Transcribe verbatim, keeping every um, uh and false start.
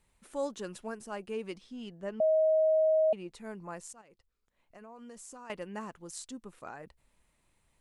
Fulgence, whence I gave it heed, then lady turned my sight, and on this side and that was stupefied.